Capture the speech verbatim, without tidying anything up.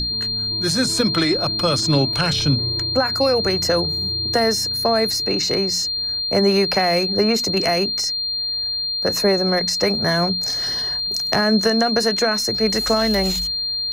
This is simply a personal passion. Black oil beetle. There's five species in the U K. There used to be eight, but three of them are extinct now. And the numbers are drastically declining.